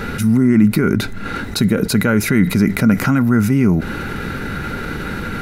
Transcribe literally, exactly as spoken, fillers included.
It's really good to go to go through because it kind of kind of reveal